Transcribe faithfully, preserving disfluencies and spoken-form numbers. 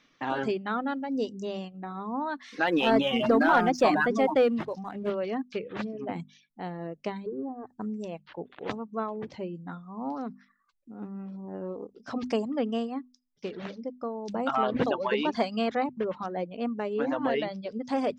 Ờ. Thì nó nó nó nhẹ nhàng, nó, Nó nhẹ ờ, nhàng, đúng rồi, nó nó sâu chạm tới đậm, đúng trái hông? tim của mọi người á, kiểu như là, Ừm. ờ, cái, ơ, âm nhạc của Vow thì nó, ờ, không kén người nghe á, kiểu, những cái cô bác Ờ, lớn mình đồng tuổi cũng có ý. thể nghe Rap được, hoặc là những em bé, Mình đồng hay ý. là những cái thế hệ